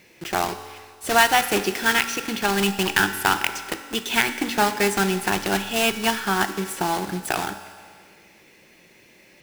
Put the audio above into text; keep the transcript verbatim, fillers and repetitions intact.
control. So as I said, you can't actually control anything outside, but you can control what goes on inside your head, your heart, your soul, and so on.